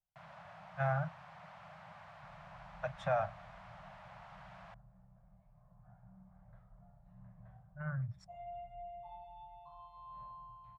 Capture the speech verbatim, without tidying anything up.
हाँ। अच्छा। हम्म।